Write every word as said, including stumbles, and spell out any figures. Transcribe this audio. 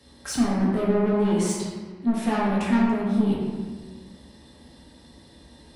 The moment they were released and fell in a trembling heap.